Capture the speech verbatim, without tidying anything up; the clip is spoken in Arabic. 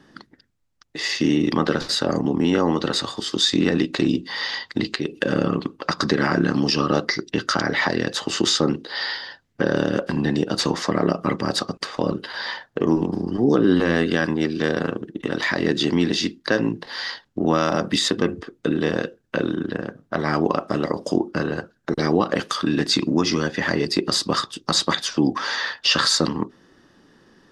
في مدرسة عمومية ومدرسة خصوصية لكي لكي آه، أقدر على مجاراة إيقاع الحياة، خصوصا آه، أنني أتوفر على أربعة أطفال. هو ال- يعني ال- الحياة جميلة جدا، وبسبب ال- ال- العوا- العقو- العوائق التي أواجهها في حياتي أصبحت أصبحت شخصا